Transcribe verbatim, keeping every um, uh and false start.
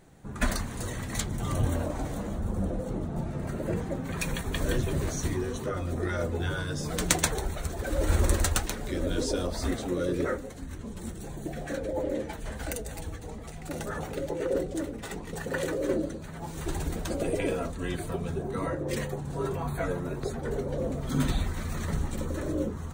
As you can see, they're starting to grab nice, getting themselves situated. The head I breed from in the dark, one of my favorites.